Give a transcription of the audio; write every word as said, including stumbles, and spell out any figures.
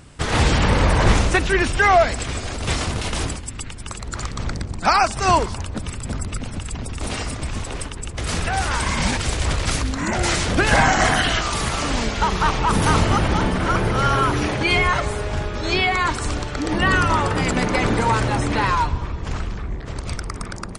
Sentry destroyed! Hostiles! Yes! Yes! Now they begin to understand!